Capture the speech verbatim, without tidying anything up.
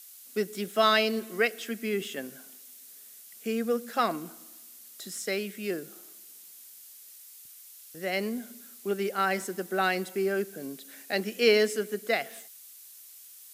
with divine retribution. He will come to save you. Then will the eyes of the blind be opened, and the ears of the deaf